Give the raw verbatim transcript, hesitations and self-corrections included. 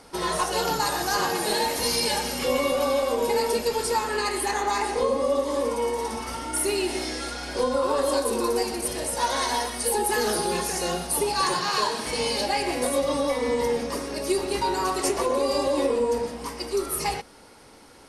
I feel a lot of love in here. Can I kick it with y'all tonight? Is that all right? See, I want to talk to my ladies because sometimes we have to see eye to eye. Ladies, if you've given all that you can give, if you take